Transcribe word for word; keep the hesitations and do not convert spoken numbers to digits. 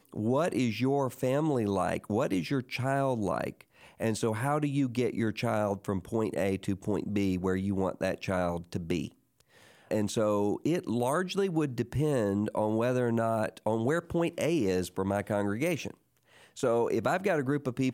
What is your family like? What is your child like? And so how do you get your child from point A to point B where you want that child to be? And so it largely would depend on whether or not, on where point A is for my congregation. So if I've got a group of people